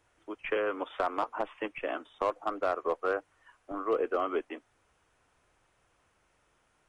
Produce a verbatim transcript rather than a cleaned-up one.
بود که مصمم هستیم که امسال هم در واقع اون رو ادامه بدیم.